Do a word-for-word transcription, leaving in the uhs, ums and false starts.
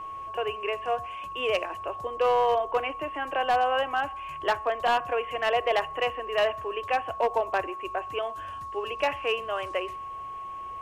de ingresos y de gastos. Junto con este se han trasladado además las cuentas provisionales de las tres entidades públicas o con participación pública G I noventa y seis